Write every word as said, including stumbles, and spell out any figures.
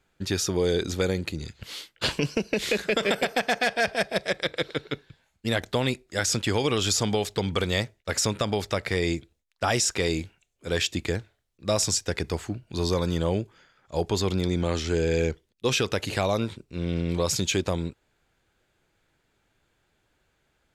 tie svoje zverenkyne. Inak Tony, ja som ti hovoril, že som bol v tom Brne, tak som tam bol v takej tajskej reštike. Dal som si také tofu so zeleninou a upozornili ma, že došiel taký chalan, vlastne čo je tam